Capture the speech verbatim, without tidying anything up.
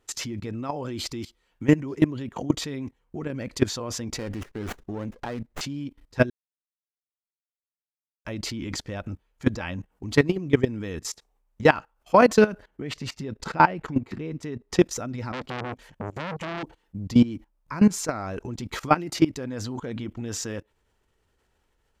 hier genau richtig, wenn du im Recruiting oder im Active Sourcing tätig bist und I T-Talent, I T-Experten für dein Unternehmen gewinnen willst. Ja, heute möchte ich dir drei konkrete Tipps an die Hand geben, wie du die Anzahl und die Qualität deiner Suchergebnisse